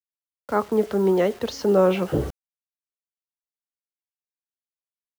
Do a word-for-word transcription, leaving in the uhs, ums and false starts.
как мне поменять персонажа